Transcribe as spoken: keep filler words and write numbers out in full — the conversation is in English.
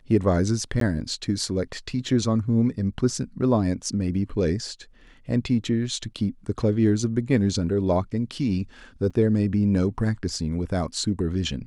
He advises parents to select teachers on whom implicit reliance may be placed, and teachers to keep the claviers of beginners under lock and key, that there may be no practicing without supervision.